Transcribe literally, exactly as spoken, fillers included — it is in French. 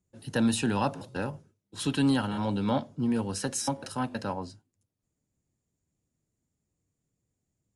est à Monsieur le rapporteur, pour soutenir l'amendement numéro sept cent quatre-vingt-quatorze.